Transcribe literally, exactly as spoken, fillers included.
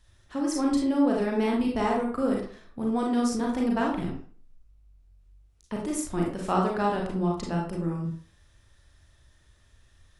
How is one to know whether a man be bad or good when one knows nothing about him?" At this point, the father got up and walked about the room.